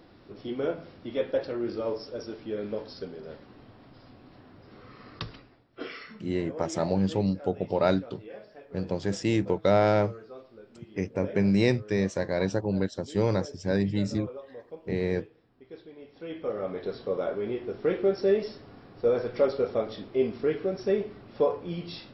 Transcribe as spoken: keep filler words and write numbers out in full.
With H E M A, you get better results as if you're not similar. Y pasamos eso un poco por alto. Entonces sí, toca estar pendiente, sacar esa conversación, así sea difícil. Eh, Three parameters for that. We need the frequencies, so there's a transfer function in frequency for each